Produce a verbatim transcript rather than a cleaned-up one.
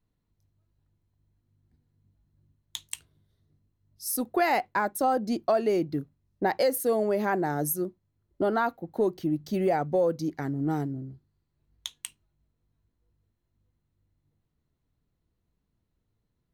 Square atọ dị ọlaedo na-eso onwe ha n'azụ nọ n'akụkụ okirikiri abụọ dị anụnụ anụnụ.